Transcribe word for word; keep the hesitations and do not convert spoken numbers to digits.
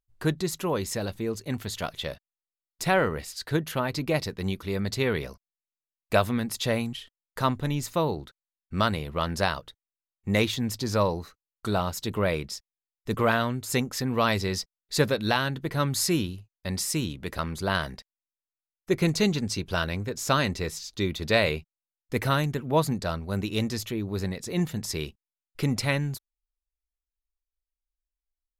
could destroy Sellafield's infrastructure. Terrorists could try to get at the nuclear material. Governments change, companies fold, money runs out. Nations dissolve, glass degrades. The ground sinks and rises so that land becomes sea and sea becomes land. The contingency planning that scientists do today, the kind that wasn't done when the industry was in its infancy, contends